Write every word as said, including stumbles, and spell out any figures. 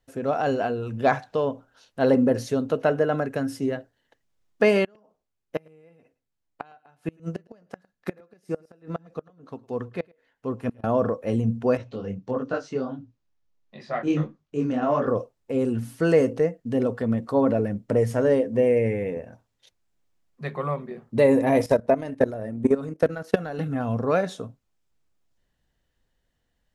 refiero al, al gasto, a la inversión total de la mercancía, pero eh, a, a fin de cuentas creo que sí va a salir más económico. ¿Por qué? Porque me ahorro el impuesto de importación y, Exacto. y me ahorro el flete de lo que me cobra la empresa de, de, De Colombia. de- ah, exactamente la de envíos internacionales, me ahorro eso.